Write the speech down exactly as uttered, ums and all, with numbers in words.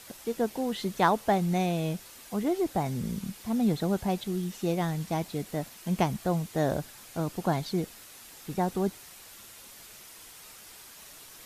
这个故事脚本呢，我觉得日本他们有时候会拍出一些让人家觉得很感动的，呃，不管是比较多